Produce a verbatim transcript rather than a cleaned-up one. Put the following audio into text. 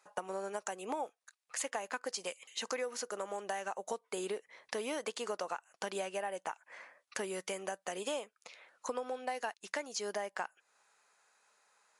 ったものの中にも、世界各地で食料不足の問題が起こっているという出来事が取り上げられたという点だったりで、この問題がいかに重大か